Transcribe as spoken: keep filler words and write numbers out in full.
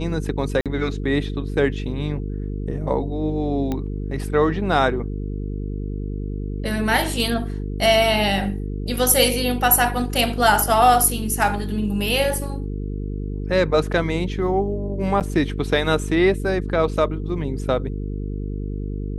você consegue ver os peixes tudo certinho. É algo extraordinário. Eu imagino. É... E vocês iriam passar quanto tempo lá? Só assim, sábado e domingo mesmo? É, basicamente, ou uma sexta. Tipo, sair na sexta e ficar o sábado e domingo, sabe?